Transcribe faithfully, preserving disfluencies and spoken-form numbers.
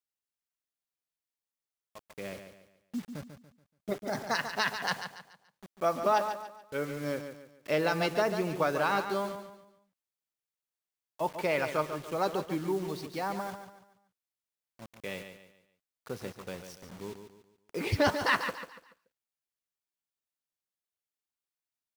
Papà, è la metà di un quadrato. Ok, la sua, il suo lato più lungo si chiama? Ok. Cos'è questo? Boh.